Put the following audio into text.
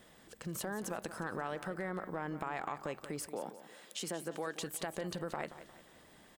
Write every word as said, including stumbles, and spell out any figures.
concerns about the current rally program run by Auk Lake Preschool. She says the board should step in to provide